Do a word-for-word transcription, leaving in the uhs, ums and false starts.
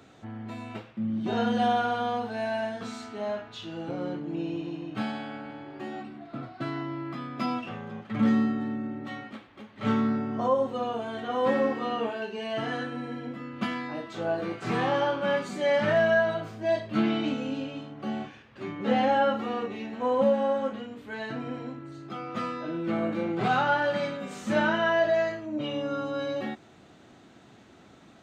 Your love has captured me. Over and over again, I try to tell myself that we could never be more than friends. Another while inside I knew it.